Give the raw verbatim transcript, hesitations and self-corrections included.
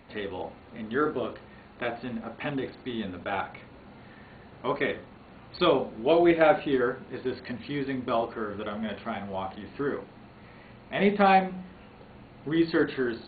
table. In your book, that's in Appendix B in the back. Okay, so what we have here is this confusing bell curve that I'm going to try and walk you through. Anytime researchers